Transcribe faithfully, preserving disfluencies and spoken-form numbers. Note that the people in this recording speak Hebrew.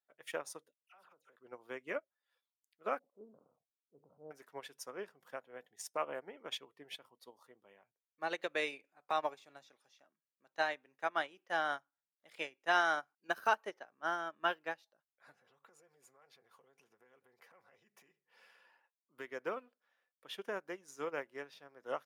אפשר לעשות אחלה טרק בנורווגיה, רק לתכנן את זה כמו שצריך מבחינת באמת מספר הימים והשירותים שאנחנו צורכים ביעד. מה לגבי הפעם הראשונה שלך שם? מתי? בין כמה היית? איך היא הייתה? נחתת? מה, מה הרגשת? זה לא כזה מזמן שאני יכול לדבר על בין כמה הייתי. בגדול, פשוט היה די זול להגיע לשם לדרך